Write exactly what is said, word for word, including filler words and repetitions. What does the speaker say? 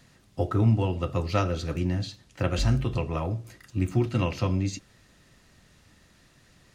O que un vol de pausades gavines, travessant tot el blau, li furten els somnis